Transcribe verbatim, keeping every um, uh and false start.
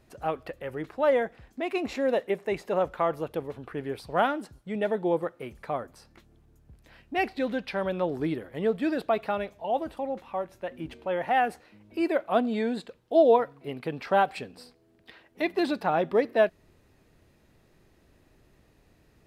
out to every player, making sure that if they still have cards left over from previous rounds, you never go over eight cards. Next, you'll determine the leader, and you'll do this by counting all the total parts that each player has, either unused or in contraptions. If there's a tie, break that